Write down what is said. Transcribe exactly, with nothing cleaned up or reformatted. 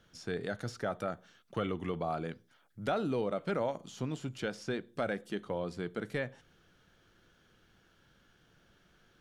e a cascata quello globale. Da allora però sono successe parecchie cose, perché